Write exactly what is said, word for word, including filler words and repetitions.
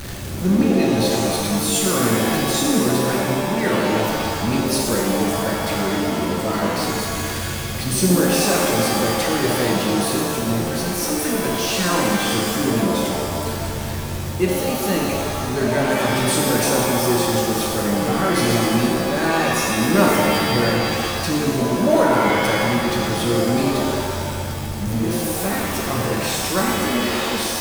The meat industry is concerned that consumers might be wary of meat sprayed with bacteria-related viruses. Consumer acceptance of bacteriophage usage may present something of a challenge to the food industry. If they think they're going to have consumer acceptance issues with spreading viruses on meat, that's nothing compared to even more novel technique to preserve meat. The effect of extracting